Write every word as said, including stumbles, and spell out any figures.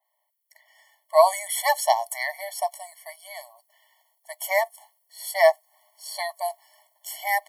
For all you chefs out there, here's something for you. The Camp Chef Sherpa Camp